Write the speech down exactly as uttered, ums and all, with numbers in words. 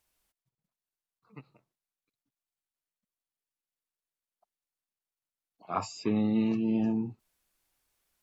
Hace